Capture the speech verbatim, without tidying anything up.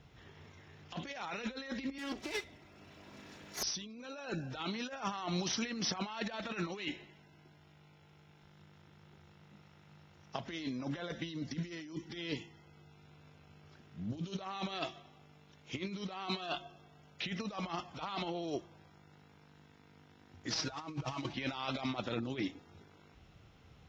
අපේ අරගලය තිබිය යුත්තේ සිංහල දමිළ හා මුස්ලිම් සමාජ අතර නොවේ. අපේ නොගැලපීම් තිබිය යුත්තේ බුදුදහම, හින්දු දහම, කිතු දහම හෝ ඉස්ලාම් දහම කියන ආගම් අතර නොවේ.